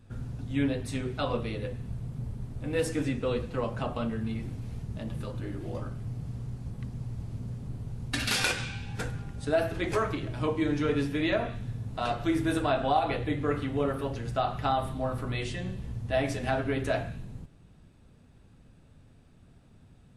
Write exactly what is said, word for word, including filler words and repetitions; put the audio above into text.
unit to elevate it. And this gives the ability to throw a cup underneath and to filter your water. So that's the Big Berkey. I hope you enjoyed this video. Uh, please visit my blog at big berkey water filters dot com for more information. Thanks and have a great day.